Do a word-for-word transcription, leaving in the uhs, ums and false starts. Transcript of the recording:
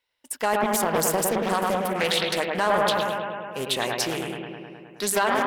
Its guidance on assessing health information technology, H I T, designed